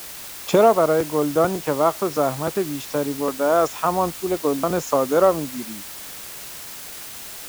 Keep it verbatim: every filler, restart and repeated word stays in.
چرا برای گلدانی که وقت و زحمت بیشتری برده است همان پول گلدان ساده را می‌گیری؟